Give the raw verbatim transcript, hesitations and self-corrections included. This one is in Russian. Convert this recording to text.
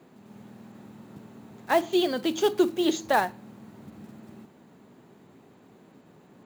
афина ты че тупишь то